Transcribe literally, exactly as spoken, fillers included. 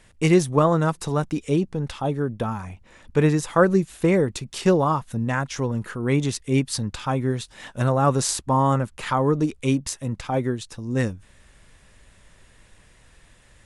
It is well enough to let the ape and tiger die, but it is hardly fair to kill off the natural and courageous apes and tigers and allow the spawn of cowardly apes and tigers to live.